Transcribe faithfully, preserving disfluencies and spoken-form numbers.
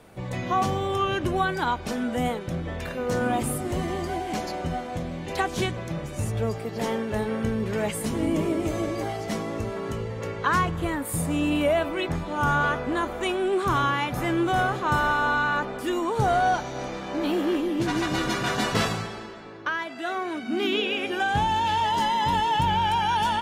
Hold one up and then caress it. Touch it, stroke it and undress it. I can see every part, nothing hides in the heart to hurt me. I don't need love.